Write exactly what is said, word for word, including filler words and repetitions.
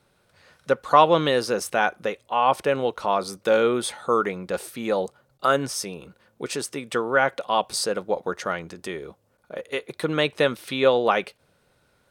The problem is, is that they often will cause those hurting to feel unseen, which is the direct opposite of what we're trying to do. It, it could make them feel like